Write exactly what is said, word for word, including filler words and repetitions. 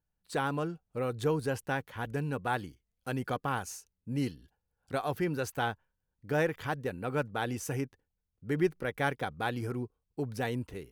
चामल र जौ जस्ता खाद्यान्न बाली अनि कपास, निल र अफिम जस्ता गैर खाद्य नगद बालीसहित विविध प्रकारका बालीहरू उब्जाइन्थे।